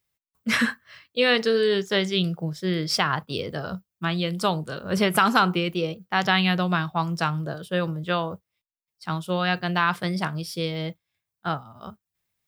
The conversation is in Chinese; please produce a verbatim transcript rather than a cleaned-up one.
因为就是最近股市下跌的蛮严重的，而且涨涨跌跌，大家应该都蛮慌张的，所以我们就想说要跟大家分享一些呃